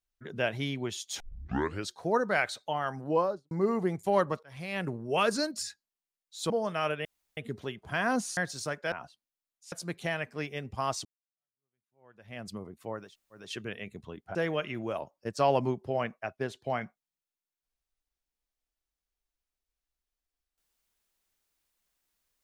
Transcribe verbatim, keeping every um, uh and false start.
that he was, t- his quarterback's arm was moving forward, but the hand wasn't. So not an incomplete pass. It's just like that. That's mechanically impossible. Forward, the hand's moving forward. That, that should be an incomplete pass. Say what you will. It's all a moot point at this point.